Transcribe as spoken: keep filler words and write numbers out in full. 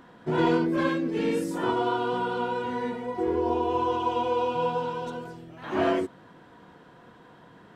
And then decide what